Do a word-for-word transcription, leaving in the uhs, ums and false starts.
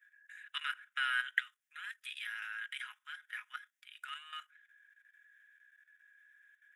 Ơ mà à, được đó chị à, đi học á, đại học á, chị có